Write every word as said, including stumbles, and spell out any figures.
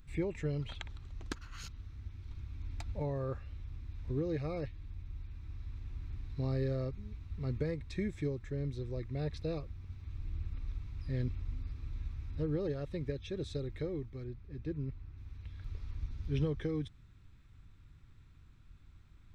fuel trims are really high. My uh, my bank two fuel trims have like maxed out, and that really, I think that should have set a code, but it, it didn't. There's no codes.